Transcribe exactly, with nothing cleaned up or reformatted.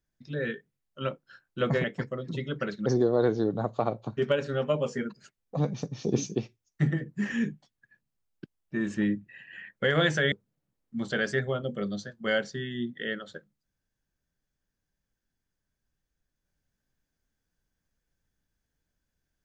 chicle, lo, lo que, que fuera un chicle parece una, Es que pareció una papa. sí, parece una papa, ¿cierto? Sí, sí. Sí, sí. Oye, Juan, está bien. Me gustaría seguir jugando, pero no sé. Voy a ver si, eh, no sé.